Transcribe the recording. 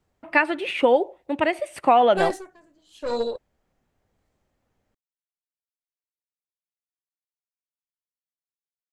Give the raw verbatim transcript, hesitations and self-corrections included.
Casa de show, não parece escola, não. Parece uma casa de show.